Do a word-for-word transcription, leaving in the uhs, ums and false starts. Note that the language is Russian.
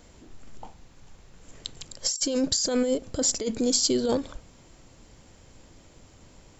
симпсоны последний сезон